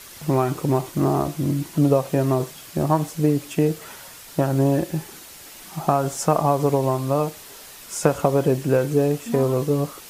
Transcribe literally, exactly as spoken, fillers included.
onlayn komitəsinə, Müdafiə Nazirliyi hamısı deyib ki, yəni hadisə hazır olanda sizə xəbər ediləcək, şey olacaq.